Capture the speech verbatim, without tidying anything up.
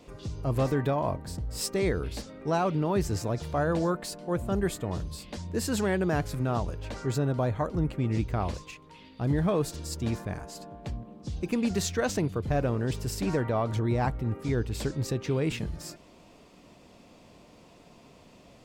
of other dogs, stares, loud noises like fireworks or thunderstorms. This is Random Acts of Knowledge, presented by Heartland Community College. I'm your host, Steve Fast. It can be distressing for pet owners to see their dogs react in fear to certain situations.